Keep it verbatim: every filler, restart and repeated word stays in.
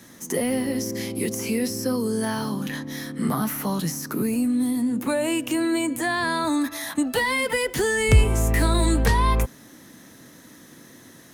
Stairs, your tears so loud. My fault is screaming, breaking me down. Baby, please come back.